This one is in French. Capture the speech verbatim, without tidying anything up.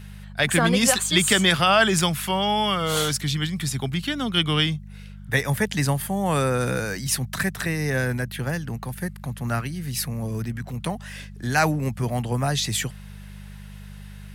Avec c'est le ministre, exercice. Les caméras, les enfants, euh, parce que j'imagine que c'est compliqué, non, Grégory ? Ben, en fait, les enfants, euh, ils sont très très euh, naturels. Donc en fait, quand on arrive, ils sont euh, au début contents. Là où on peut rendre hommage, c'est sur